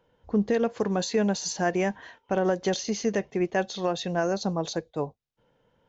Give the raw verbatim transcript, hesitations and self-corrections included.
Conté la formació necessària per a l'exercici d'activitats relacionades amb el sector.